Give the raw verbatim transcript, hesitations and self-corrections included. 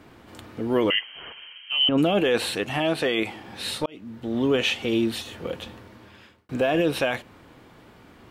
the ruler. You'll notice it has a slight bluish haze to it. That is actually